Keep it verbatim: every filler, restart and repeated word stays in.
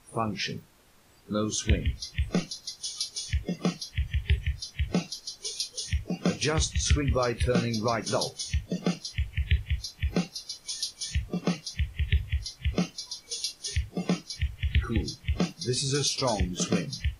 function, low swing. Adjust swing by turning right knob. Cool. This is a strong swing.